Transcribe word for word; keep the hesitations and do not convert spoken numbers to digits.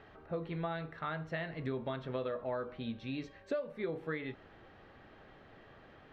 Pokemon content. I do a bunch of other R P Gs, so feel free to